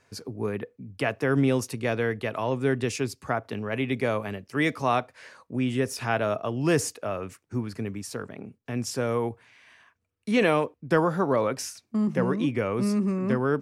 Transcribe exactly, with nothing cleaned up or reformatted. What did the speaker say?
would get their meals together, get all of their dishes prepped and ready to go. And at three o'clock, we just had a, a list of who was going to be serving. And so, you know, there were heroics, mm-hmm. there were egos, mm-hmm. there were